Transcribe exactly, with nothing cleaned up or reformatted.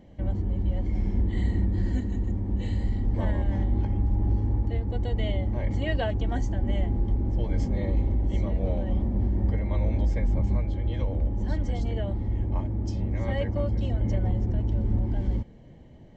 ますね皆さんまあ、はい、ということで、はい、梅雨が明けましたね。そうですね。今もう車の温度センサーさんじゅうにどさんじゅうにどあっちいな。最高気温じゃないですか今日も。分かんない